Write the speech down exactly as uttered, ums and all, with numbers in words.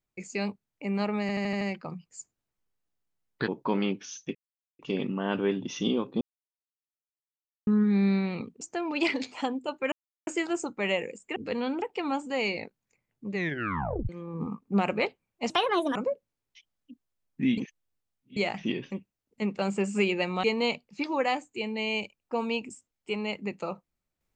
colección enorme de cómics. ¿Pero cómics de que Marvel, D C o qué? Mm, estoy muy al tanto, pero sí es de superhéroes. Creo, pero no era que más de, de mm, Marvel. ¿Spider-Man es de Marvel? Sí, Ya. Yeah. Sí es. Entonces sí, de Marvel. Tiene figuras, tiene cómics, tiene de todo.